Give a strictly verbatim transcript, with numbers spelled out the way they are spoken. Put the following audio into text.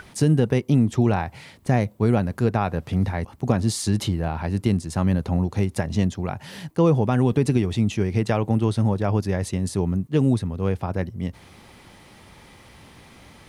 真的被印出来，在微软的各大的平台，不管是实体的、啊、还是电子上面的通路可以展现出来。各位伙伴如果对这个有兴趣，也可以加入工作生活家或者 I C N 四，我们任务什么都会发在里面。